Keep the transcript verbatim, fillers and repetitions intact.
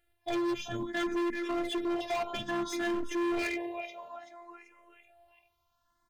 Also every possible happiness and joy.